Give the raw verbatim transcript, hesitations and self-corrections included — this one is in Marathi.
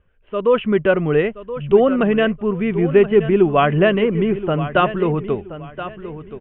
सदोष मीटरमुळे दोन महिन्यांपूर्वी विजेचे बिल वाढल्याने मी संतापलो होतो.